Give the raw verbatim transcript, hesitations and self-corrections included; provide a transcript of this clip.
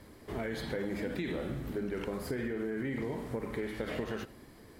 a esta iniciativa, ¿eh? Dende o Concello de Vigo, porque estas cosas